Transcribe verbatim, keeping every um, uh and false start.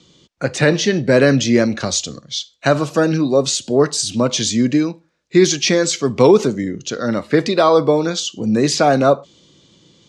Attention BetMGM customers. Have a friend who loves sports as much as you do? Here's a chance for both of you to earn a fifty dollars bonus when they sign up